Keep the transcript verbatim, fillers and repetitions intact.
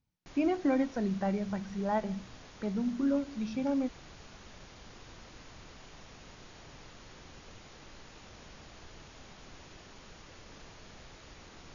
Tiene flores solitarias axilares, pedúnculos ligeramente